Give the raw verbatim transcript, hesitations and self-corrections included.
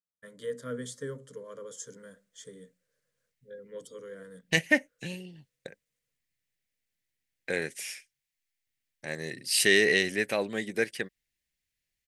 Yani G T A beşte yoktur o araba sürme şeyi, e, motoru yani. Evet. Yani şeye ehliyet almaya giderken